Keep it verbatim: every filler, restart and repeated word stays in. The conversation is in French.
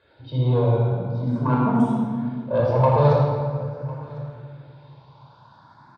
qui, heu, qui font la course, heu, ça m'intéresse